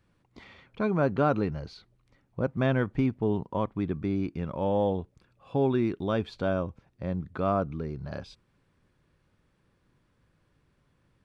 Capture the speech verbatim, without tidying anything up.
We're talking about godliness. What manner of people ought we to be in all holy lifestyle and godliness?